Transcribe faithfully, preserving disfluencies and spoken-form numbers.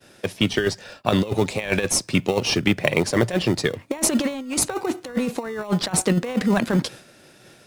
features on local candidates people should be paying some attention to. Yeah, so Gideon, you spoke with thirty-four-year-old Justin Bibb, who went from